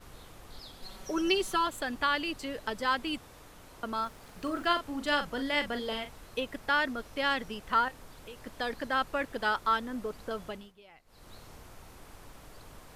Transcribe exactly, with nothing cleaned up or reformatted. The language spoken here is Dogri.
उन्नी सौ संताली च अजादी थमां दुर्गा पूजा बल्लै बल्लै इक धार्मक तेहार दी थाह्‌र इक तड़कदा भड़कदा आनंदोत्सव बनी गेआ ऐ।